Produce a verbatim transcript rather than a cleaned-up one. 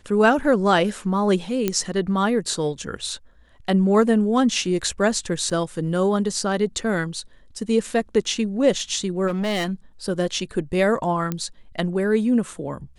Throughout her life, Molly Hayes had admired soldiers, and more than once she expressed herself in no undecided terms to the effect that she wished she were a man so that she could bear arms and wear a uniform.